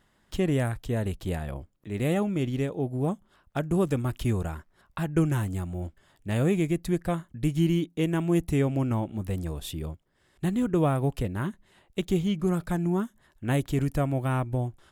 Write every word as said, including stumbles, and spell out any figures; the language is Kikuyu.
Kĩrĩa kĩarĩ kĩayo. Rĩrĩa yaumĩrire ũguo, andũ othe makĩũra, andũ na nyamũ. Nayo ĩgĩgĩtuĩka ndigiri ĩna mwĩtĩo mũno mũthenya ũcio. Na nĩ ũndũ wa gũkena, ĩkĩhingũra kanua na ĩkĩruta mũgambo.